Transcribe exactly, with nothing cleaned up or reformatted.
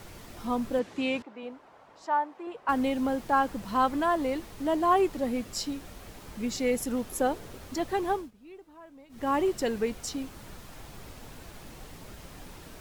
हम प्रत्येक दिन शान्ति आ निर्मलताक भावना लेल ललायित रहैत छी, विशेष रूपसँ जखन हम भीड़भाड़मे गाड़ी चलबैत छी।